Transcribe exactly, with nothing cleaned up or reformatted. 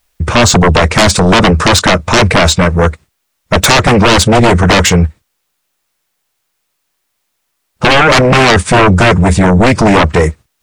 Possible by Cast eleven Prescott Podcast Network, a Talking Glass Media production. Hello, I'm Miller Feel Good with your weekly update.